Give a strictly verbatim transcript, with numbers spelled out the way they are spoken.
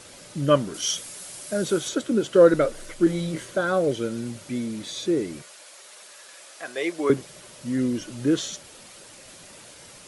numbers. And it's a system that started about three thousand B C. And they would use this